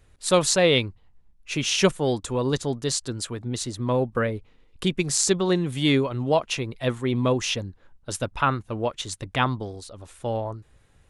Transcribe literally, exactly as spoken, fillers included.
So saying, she shuffled to a little distance with Missus Mowbray, keeping Sybil in view and watching every motion, as the panther watches the gambols of a fawn.